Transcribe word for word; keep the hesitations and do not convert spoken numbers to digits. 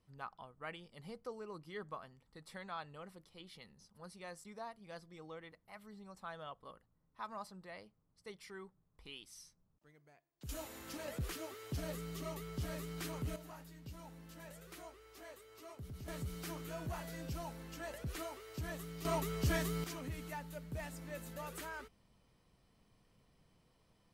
not already, and hit the little gear button to turn on notifications. Once you guys do that, you guys will be alerted every single time I upload. Have an awesome day. Stay true. Peace. Bring it back. True, true, true, true, true, true. You're watching True, True, True, True, True, True. You're watching True, True, True, True, True, True. He got the best fits of all time.